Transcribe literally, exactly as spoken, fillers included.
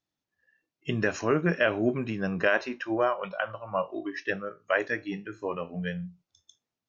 In der Folge erhoben die Ngati Toa und andere Maori-Stämme weitergehende Forderungen.